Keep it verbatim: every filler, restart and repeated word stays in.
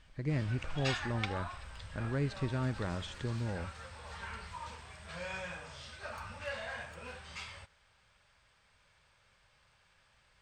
Again he paused longer, and raised his eyebrows still more.